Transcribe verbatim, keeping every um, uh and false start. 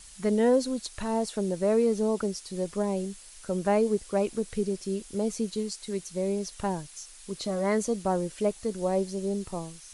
The nerves which pass from the various organs to the brain convey with great rapidity messages to its various parts, which are answered by reflected waves of impulse.